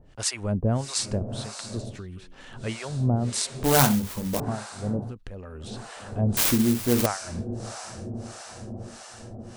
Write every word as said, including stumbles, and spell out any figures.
As he went down the steps into the street, a young man sprang from behind one of the pillars and seized his arm.